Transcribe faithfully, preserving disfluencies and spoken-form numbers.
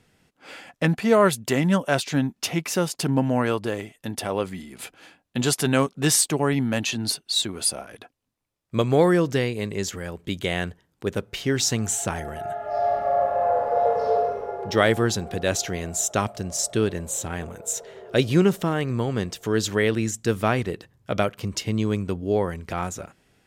N P R's Daniel Estrin takes us to Memorial Day in Tel Aviv. And just a note, this story mentions suicide. Memorial Day in Israel began with a piercing siren. Drivers and pedestrians stopped and stood in silence, a unifying moment for Israelis divided about continuing the war in Gaza.